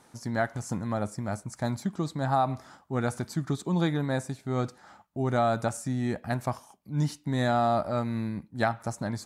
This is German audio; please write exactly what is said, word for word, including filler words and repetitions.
Sie merken das dann immer, dass sie meistens keinen Zyklus mehr haben oder dass der Zyklus unregelmäßig wird oder dass sie einfach nicht mehr, ähm, ja, dass dann eigentlich